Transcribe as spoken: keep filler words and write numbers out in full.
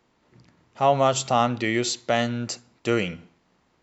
How much time do you spend doing?